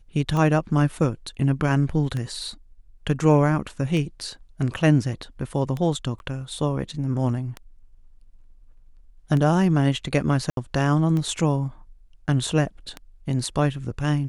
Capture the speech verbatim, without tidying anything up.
He tied up my foot in a bran poultice to draw out the heat and cleanse it before the horse doctor saw it in the morning. And I managed to get myself down on the straw and slept in spite of the pain.